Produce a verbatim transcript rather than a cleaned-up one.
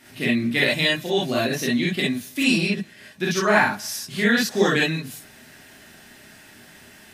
can get a handful of lettuce and you can feed the giraffes. Here's Corbin